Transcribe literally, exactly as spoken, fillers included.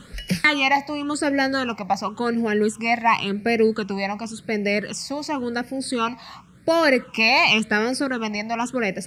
Ayer estuvimos hablando de lo que pasó con Juan Luis Guerra en Perú, que tuvieron que suspender su segunda función porque estaban sobrevendiendo las boletas.